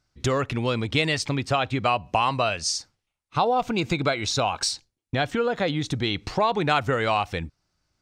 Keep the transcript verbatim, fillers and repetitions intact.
Dirk and William McGinnis, let me talk to you about Bombas. How often do you think about your socks? Now, if you're like I used to be, probably not very often.